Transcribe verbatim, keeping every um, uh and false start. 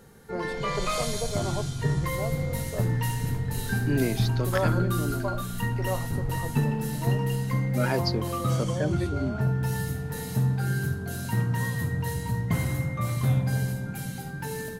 ماشي انت بتسألني بقى انا احط في دماغي وتسألني. ماشي طب خمن وانا كده واحد صفر لحد دلوقتي. واحد صفر طب كمل.